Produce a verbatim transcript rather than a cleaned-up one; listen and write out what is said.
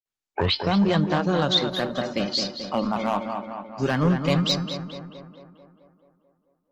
Està ambientada a la ciutat de Fes, al Marroc, durant un temps